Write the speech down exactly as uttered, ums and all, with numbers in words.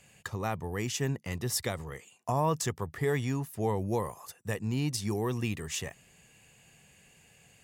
collaboration, and discovery, all to prepare you for a world that needs your leadership.